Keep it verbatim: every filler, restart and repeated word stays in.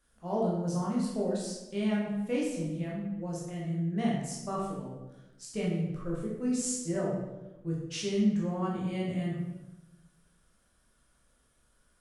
Alden was on his horse, and facing him was an immense buffalo, standing perfectly still, with chin drawn in and